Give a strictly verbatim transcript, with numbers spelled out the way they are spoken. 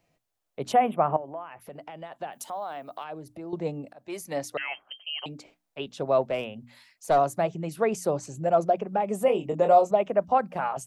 it changed my whole life. And, and at that time, I was building a business where I was teacher well-being. So I was making these resources, and then I was making a magazine, and then I was making a podcast.